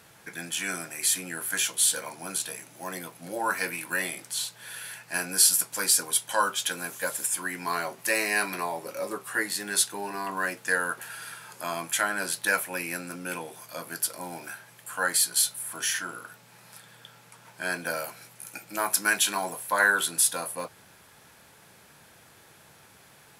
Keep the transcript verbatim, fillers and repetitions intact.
And in June, a senior official said on Wednesday, warning of more heavy rains. And this is the place that was parched, and they've got the Three Mile Dam and all that other craziness going on right there. Um, China is definitely in the middle of its own crisis, for sure. And uh, not to mention all the fires and stuff up.